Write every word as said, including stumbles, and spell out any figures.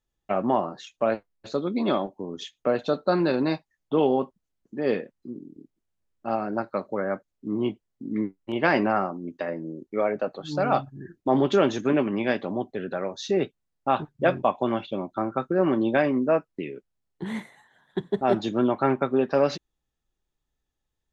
あ、まあ、失敗したときには、こう失敗しちゃったんだよね。どうで、あ、なんかこれ、に、苦いな、みたいに言われたとしたら、うん、まあもちろん自分でも苦いと思ってるだろうし、あ、やっぱこの人の感覚でも苦いんだっていう、あ、自分の感覚で正しい